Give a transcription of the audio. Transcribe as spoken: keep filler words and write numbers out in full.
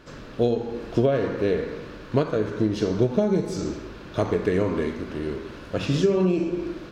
を加えてマタイ福音書をごかげつかけて読んでいくという、まあ、非常に